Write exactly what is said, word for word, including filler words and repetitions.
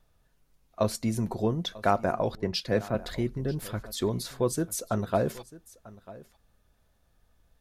Aus diesem Grund gab er auch den stellvertretenden Fraktionsvorsitz an Ralf